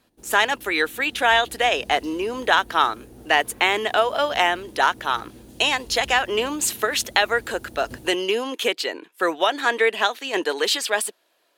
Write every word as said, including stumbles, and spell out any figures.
Sign up for your free trial today at Noom dot com. That's N O O M dot com. And check out Noom's first ever cookbook, The Noom Kitchen, for one hundred healthy and delicious recipes.